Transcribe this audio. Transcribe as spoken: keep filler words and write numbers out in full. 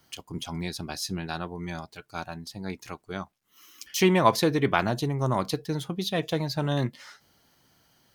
조금 정리해서 말씀을 나눠보면 어떨까라는 생각이 들었고요. 스트리밍 업체들이 많아지는 거는 어쨌든 소비자 입장에서는